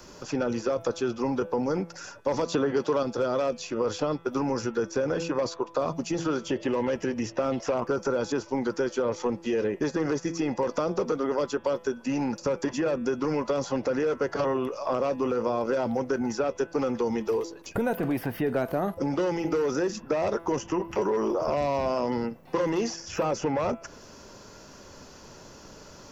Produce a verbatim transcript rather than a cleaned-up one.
finalizat acest drum de pământ, va face legătura între Arad și Vărșan pe drumuri județene și va scurta cu cincisprezece kilometri distanța către acest punct de trecere al frontierei. Este o investiție importantă pentru că face parte din strategia de drumuri transfrontaliere pe care Aradul le va avea modernizate până în două mii douăzeci. Când ar trebui să fie gata? În două mii douăzeci, dar constructorul a promis și a asumat